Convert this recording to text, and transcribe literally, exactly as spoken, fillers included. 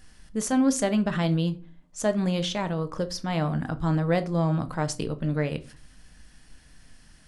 The sun was setting behind me. Suddenly a shadow eclipsed my own upon the red loam across the open grave.